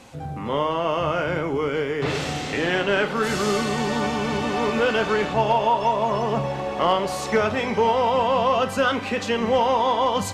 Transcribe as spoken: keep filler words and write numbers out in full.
My way in every room, in every hall, on skirting boards and kitchen walls.